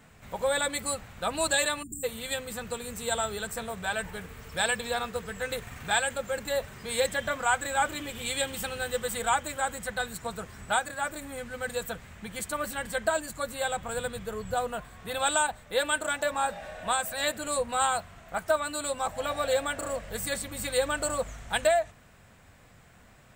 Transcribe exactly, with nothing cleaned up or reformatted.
ఒకవేళ మీకు దమ్ము ధైర్యం ఉంటే ఈవీఎం మిషన్ తొలగించి ఇలా ఎలక్షన్లో బ్యాలెట్ బ్యాలెట్ విధానంతో పెట్టండి. బ్యాలెట్లో పెడితే మీ ఏ చట్టం రాత్రి రాత్రి మీకు ఈవీఎం మిషన్ ఉందని చెప్పేసి రాత్రికి రాత్రి చట్టాలు తీసుకొస్తారు, రాత్రి రాత్రికి మీరు ఇంప్లిమెంట్ చేస్తారు. మీకు ఇష్టం వచ్చినట్టు చట్టాలు తీసుకొచ్చి ఇలా ప్రజల మీద రుద్దా ఉన్నారు. దీనివల్ల ఏమంటారు అంటే మా మా స్నేహితులు, మా రక్త బంధువులు, మా కులబోలు ఏమంటారు, ఎస్సీ ఎస్టీ బీసీలు ఏమంటారు అంటే